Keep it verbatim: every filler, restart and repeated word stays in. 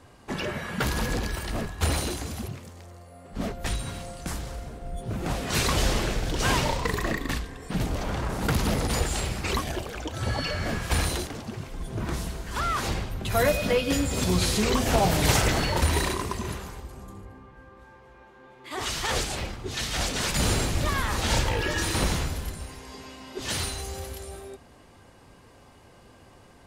Turret plating will soon fall.